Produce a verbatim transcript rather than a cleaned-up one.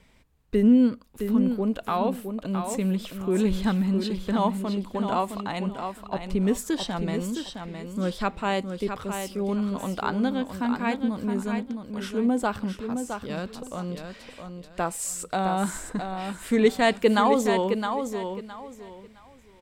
bin, bin von Grund auf von Grund ein auf ziemlich fröhlicher Mensch. Ich bin auch von Grund auf ein optimistischer Mensch. Nur ich habe halt Nur ich Depressionen hab halt und andere und Krankheiten und, und mir sind und mir schlimme Sachen schlimme passiert. Sachen passiert. Und, und das, das äh, fühle ich halt genauso. Fühl ich halt genauso.